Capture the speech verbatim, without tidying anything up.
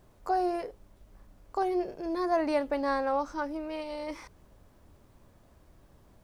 ก้อยก้อยน่าจะเรียนไปนานแล้วอะค่ะพี่เมย์